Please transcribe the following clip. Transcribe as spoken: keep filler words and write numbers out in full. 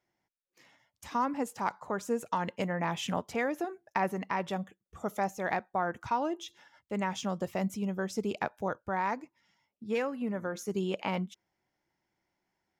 Tom has taught courses on international terrorism as an adjunct professor at Bard College, the National Defense University at Fort Bragg, Yale University, and